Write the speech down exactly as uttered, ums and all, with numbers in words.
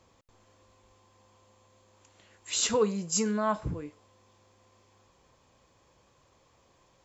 все иди нахуй